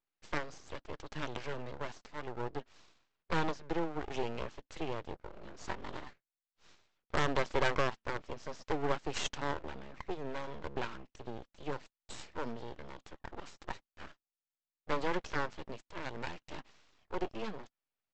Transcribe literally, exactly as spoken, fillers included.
fönstret i ett hotellrum i West Hollywood när hennes bror ringer för tredje gången samma dag. På andra sidan gatan finns en stor affischtavla med en skinande blank vit jott omgiven av turkost vatten. Den gör reklam för ett nytt ölmärke och det är något